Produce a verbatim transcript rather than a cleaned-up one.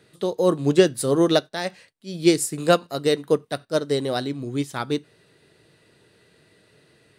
तो और मुझे ज़रूर लगता है कि ये सिंघम अगेन को टक्कर देने वाली मूवी साबित